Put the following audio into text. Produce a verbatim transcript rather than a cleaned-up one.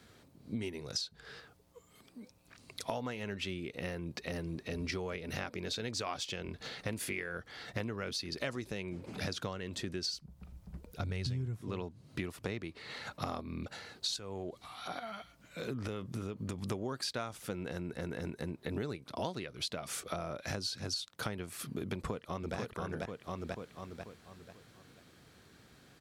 meaningless. All my energy and, and, and joy and happiness and exhaustion and fear and neuroses, everything has gone into this amazing beautiful. little beautiful baby. Um, so uh, the, the the the work stuff and and, and, and, and really all the other stuff uh, has has kind of been put on the back burner. Put on the back on the back on the back on the back.